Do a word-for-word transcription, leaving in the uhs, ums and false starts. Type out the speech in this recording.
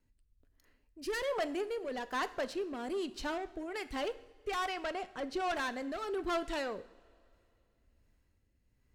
જ્યારે મંદિરની મુલાકાત પછી મારી ઈચ્છાઓ પૂર્ણ થઈ ત્યારે મને અજોડ આનંદનો અનુભવ થયો.